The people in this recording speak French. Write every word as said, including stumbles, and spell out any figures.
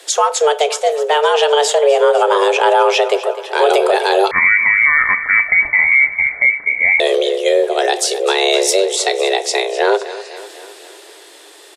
Ce soir, tu m'as texté, dit Bernard, j'aimerais ça lui rendre hommage. Alors, je t'écoute. On t'écoute. Alors, un milieu relativement aisé du Saguenay-Lac-Saint-Jean,